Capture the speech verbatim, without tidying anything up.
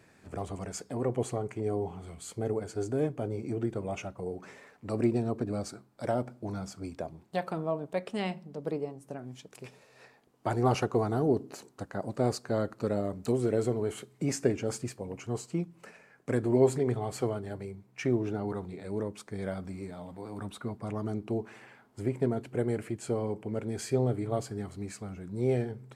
v rozhovore s europoslankyňou zo Smeru es es dé, pani Juditou Vlašákovou. Dobrý deň, opäť vás rád u nás vítam. Ďakujem veľmi pekne. Dobrý deň, zdravím všetkých. Pani Vlašáková, na úvod taká otázka, ktorá dosť rezonuje v istej časti spoločnosti. Pred rôznymi hlasovaniami, či už na úrovni Európskej rady alebo Európskeho parlamentu, zvykne mať premiér Fico pomerne silné vyhlásenia v zmysle, že nie,